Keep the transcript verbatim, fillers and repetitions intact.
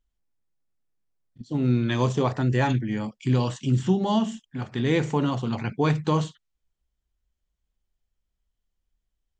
Es un negocio bastante amplio. Y los insumos, los teléfonos o los repuestos,